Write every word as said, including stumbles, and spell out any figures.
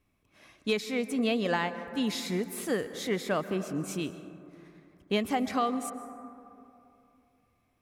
也是今年以来第十次试射飞行器。连参称